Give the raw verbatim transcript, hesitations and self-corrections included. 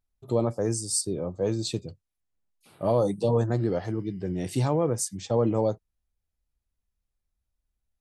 وانا في عز الصي... في عز الشتاء. اه الجو هناك بيبقى حلو جدا، يعني في هوا بس مش هوا اللي هو.